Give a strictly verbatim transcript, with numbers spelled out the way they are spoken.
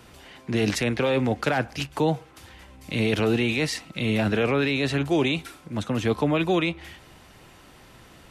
del Centro Democrático, eh, Rodríguez, eh, Andrés Rodríguez el Guri, más conocido como el Guri,